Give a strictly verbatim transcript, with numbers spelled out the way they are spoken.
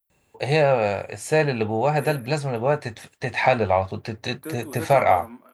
هي السائل اللي جواها ده، البلازما اللي جواها تتف- تتحلل على طول، تت- تت- تت- تفرقع.